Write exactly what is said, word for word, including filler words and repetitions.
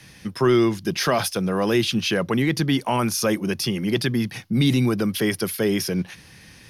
improve the trust and the relationship when you get to be on site with a team. You get to be meeting with them face to face and